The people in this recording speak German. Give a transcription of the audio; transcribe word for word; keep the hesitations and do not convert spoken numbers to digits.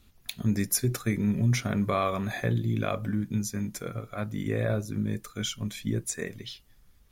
Die zwittrigen, unscheinbaren, hell-lila Blüten sind radiärsymmetrisch und vierzählig.